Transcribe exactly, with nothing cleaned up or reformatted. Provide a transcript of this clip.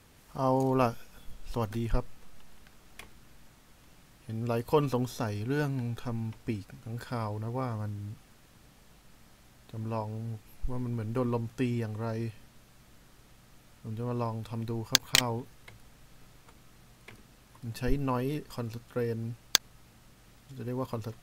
เอาล่ะสวัสดีครับเห็นหลายคนสงสัยเรื่องทำปีกค้างคาวนะว่ามันจำลองว่ามันเหมือนโดนลมตีอย่างไรผมจะมาลองทำดูคร่าวๆมันใช้ noise constraint จะเรียกว่า